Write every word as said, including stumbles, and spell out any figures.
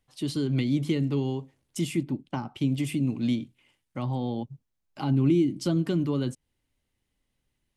就是每一天都继续赌打拼，继续努力，然后啊努力挣更多的